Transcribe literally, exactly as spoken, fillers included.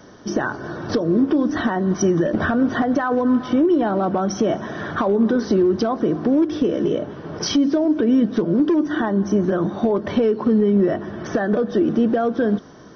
像重度残疾人，他们参加我们居民养老保险，好，我们都是有缴费补贴的。其中对于重度残疾人和特困人员是按照最低标准。